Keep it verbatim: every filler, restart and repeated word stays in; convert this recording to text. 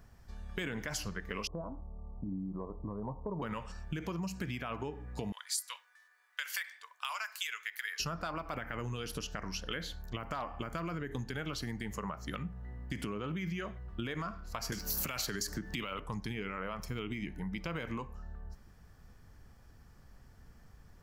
Pero en caso de que lo sea, si lo, lo demos por bueno, le podemos pedir algo como esto. Perfecto, ahora quiero que crees una tabla para cada uno de estos carruseles. La, tab la tabla debe contener la siguiente información: título del vídeo, lema, frase, frase descriptiva del contenido y relevancia del vídeo que invita a verlo,